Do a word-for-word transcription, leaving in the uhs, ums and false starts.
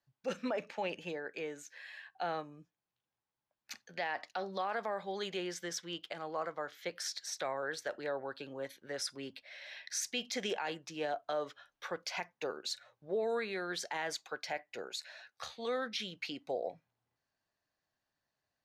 but my point here is um, that a lot of our holy days this week and a lot of our fixed stars that we are working with this week speak to the idea of protectors, warriors as protectors, clergy people